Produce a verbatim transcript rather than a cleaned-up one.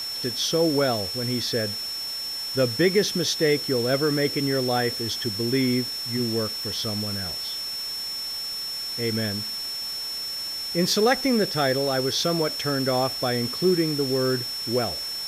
did so well when he said, "The biggest mistake you'll ever make in your life is to believe you work for someone else." Amen. In selecting the title, I was somewhat turned off by including the word wealth.